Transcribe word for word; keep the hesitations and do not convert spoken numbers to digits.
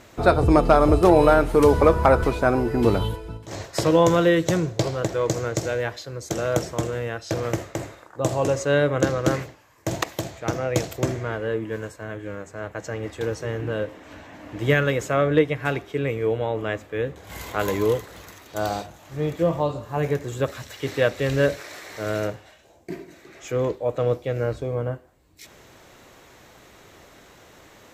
Barcha xizmatlarimizni onlayn to'lov qilib xarid qilishlari mumkin bo'ladi. Assalomu alaykum, hurmatli obunachilar, yaxshimisizlar? Soni yaxshimi? Xudo xolasa, mana mana shu anariga qo'ymadi, uylanasan, uylanasan, qachongacha yurasan endi deganligi sabab, lekin hali kelin yo'qmi oldin aytib qo'y. Hali yo'q. Shuning uchun hozir harakati juda qattiq ketyapti. Endi shu otam o'tgandan so'ng mana